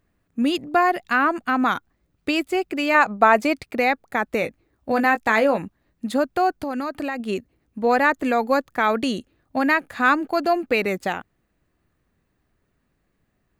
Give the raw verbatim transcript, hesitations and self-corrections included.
ᱢᱤᱫ ᱵᱟᱨ ᱟᱢ ᱟᱢᱟᱜ ᱯᱮᱪᱮᱠ ᱨᱮᱭᱟᱜ ᱵᱟᱡᱮᱴ ᱠᱨᱟᱣ ᱠᱟᱛᱮᱫ ᱚᱱᱟ ᱛᱟᱭᱚᱢ ᱡᱷᱚᱛᱚ ᱛᱷᱚᱱᱚᱛ ᱞᱟᱹᱜᱤᱫ ᱵᱚᱨᱟᱛ ᱞᱚᱜᱚᱫ ᱠᱟᱹᱣᱰᱤ ᱚᱱᱟ ᱠᱷᱟᱢ ᱠᱚᱫᱚᱢ ᱯᱮᱨᱮᱪᱟ ᱾